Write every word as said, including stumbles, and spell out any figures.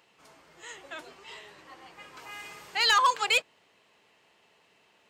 Đây là không có đi.